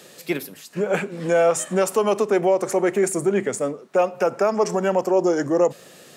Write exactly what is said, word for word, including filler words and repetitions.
skirpsim šitą. Nes, nes tuo metu tai buvo toks labai keistas dalykas. Ten, ten, ten, ten va, žmonėm atrodo, jeigu yra